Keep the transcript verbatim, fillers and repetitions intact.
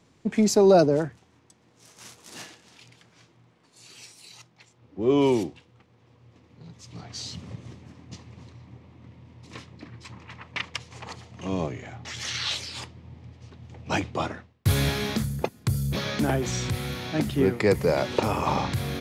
piece of leather. Whoa. That's nice. Oh, yeah. Light butter. Nice. Thank you. Look at that. Oh.